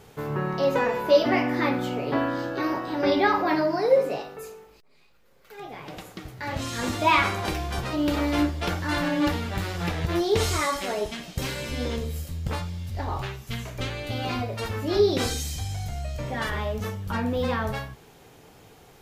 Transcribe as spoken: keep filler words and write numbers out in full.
is our favorite country, and, and we don't want to lose it. Hi guys, I'm, I'm back, and um, we have like these dolls, and these guys are made out of